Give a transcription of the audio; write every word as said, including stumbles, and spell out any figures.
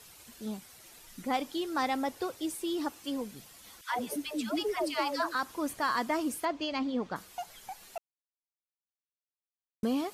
सकती हैं। घर की मरम्मत तो इसी हफ्ते होगी और इसमें जो भी खर्च आएगा आपको उसका आधा हिस्सा देना ही होगा। मैं